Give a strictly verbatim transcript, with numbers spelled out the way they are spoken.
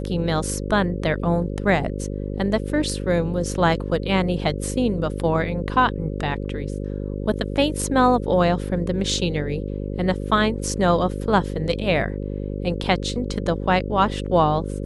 Mel spun their own threads, and the first room was like what Annie had seen before in cotton factories, with a faint smell of oil from the machinery and a fine snow of fluff in the air. And catching to the whitewashed walls,